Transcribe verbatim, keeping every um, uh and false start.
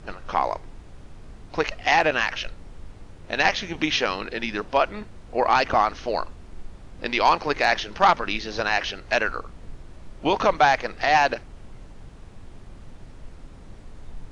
in a column. Click Add an Action. An action can be shown in either button or icon form. In the OnClick Action Properties is an action editor. We'll come back and add